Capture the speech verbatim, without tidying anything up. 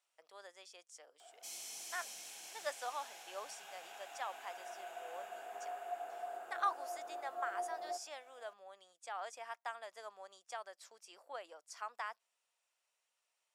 很多的这些哲学。那那个时候很流行的一个教派就是摩尼教。那奥古斯丁呢，马上就陷入了摩尼教，而且他当了这个摩尼教的初级会友长达